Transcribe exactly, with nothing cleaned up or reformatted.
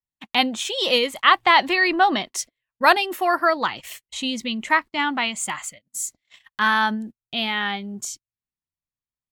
And she is, at that very moment, running for her life. She's being tracked down by assassins. Um, and